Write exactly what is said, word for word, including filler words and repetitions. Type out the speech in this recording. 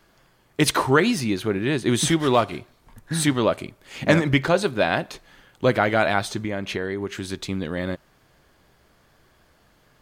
It's crazy is what it is. It was super lucky. Super lucky. And yeah. then because of that, like I got asked to be on Cherry, which was a team that ran it.